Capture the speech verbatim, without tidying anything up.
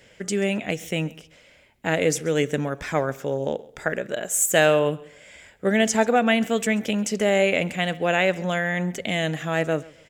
we're doing, I think, uh, is really the more powerful part of this. So we're going to talk about mindful drinking today and kind of what I have learned and how I've